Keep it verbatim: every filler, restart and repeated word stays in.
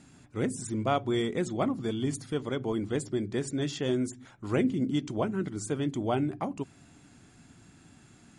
raised Zimbabwe as one of the least favorable investment destinations, ranking it one hundred seventy-one out of